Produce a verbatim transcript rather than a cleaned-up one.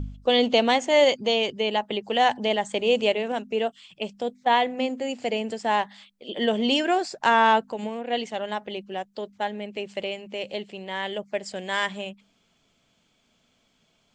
con el tema ese de, de, de la película, de la serie de Diario de Vampiro, es totalmente diferente. O sea, l- los libros a cómo realizaron la película, totalmente diferente. El final, los personajes.